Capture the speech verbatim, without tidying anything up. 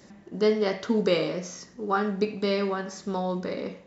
then there are two bears one big bear one small bear